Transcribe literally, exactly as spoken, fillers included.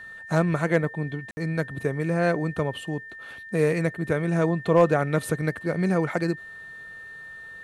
اهم حاجه انك كنت بت... انك بتعملها وانت مبسوط، آه، انك بتعملها وانت راضي عن نفسك انك بتعملها، والحاجه دي